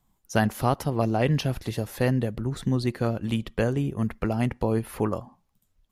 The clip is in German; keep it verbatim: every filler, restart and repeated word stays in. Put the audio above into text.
Sein Vater war leidenschaftlicher Fan der Bluesmusiker Lead Belly und Blind Boy Fuller.